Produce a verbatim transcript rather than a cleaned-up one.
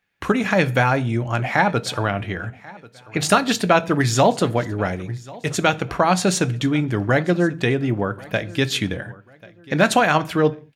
pretty high value on habits around here. It's not just about the result of what you're writing, it's about the process of doing the regular daily work that gets you there. And that's why I'm thrilled